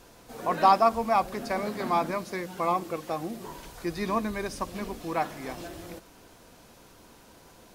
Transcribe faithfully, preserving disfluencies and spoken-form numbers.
और दादा को मैं आपके चैनल के माध्यम से प्रणाम करता हूं कि जिन्होंने मेरे सपने को पूरा किया।